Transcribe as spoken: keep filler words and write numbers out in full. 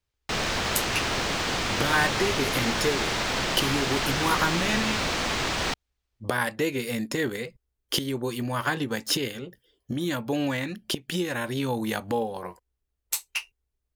Bar dege Entebbe kiyubo i mwaka mene? Bar dege Entebbe kiyubo i mwaka alip acel mia abongwen ki pyera aryo wiye aboro.